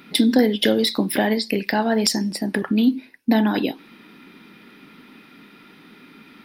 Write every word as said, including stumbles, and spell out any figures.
Junta dels Joves Confrares del Cava de Sant Sadurní d'Anoia.